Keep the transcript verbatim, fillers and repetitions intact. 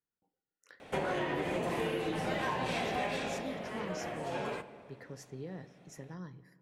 She transformed because the earth is alive.